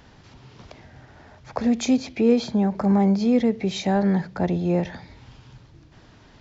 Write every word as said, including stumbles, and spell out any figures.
включить песню командиры песчаных карьеров